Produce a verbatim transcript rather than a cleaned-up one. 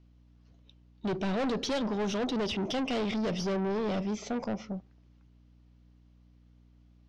Les parents de Pierre Grosjean tenaient une quincaillerie à Vianney et avaient cinq enfants.